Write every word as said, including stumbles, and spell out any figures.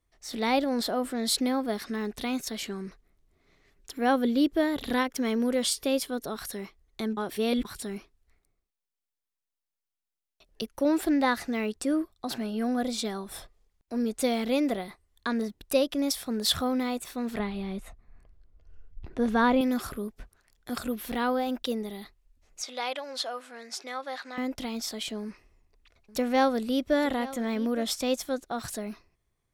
Ze leidden ons over een snelweg naar een treinstation. Terwijl we liepen, raakte mijn moeder steeds wat achter en veel achter. Ik kom vandaag naar je toe als mijn jongere zelf, om je te herinneren aan de betekenis van de schoonheid van vrijheid. We waren in een groep, een groep vrouwen en kinderen. Ze leidden ons over een snelweg naar een treinstation. Terwijl we liepen, raakte mijn moeder steeds wat achter